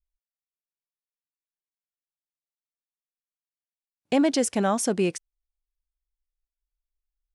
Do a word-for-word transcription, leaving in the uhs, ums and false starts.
Images can also be